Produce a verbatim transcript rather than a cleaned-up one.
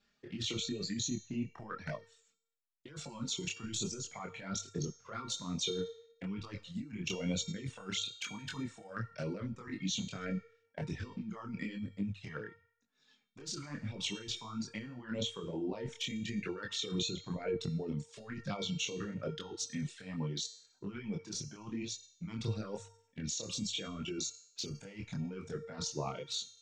Easter Seals U C P Port Health. Earfluence, which produces this podcast, is a proud sponsor, and we'd like you to join us May first, twenty twenty-four at eleven thirty Eastern Time at the Hilton Garden Inn in Cary. This event helps raise funds and awareness for the life-changing direct services provided to more than forty thousand children, adults, and families living with disabilities, mental health, and substance challenges so they can live their best lives.